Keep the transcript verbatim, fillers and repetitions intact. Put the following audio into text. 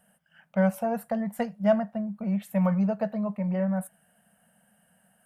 Pero sabes que, Alexei, ya me tengo que ir. Se me olvidó que tengo que enviar unas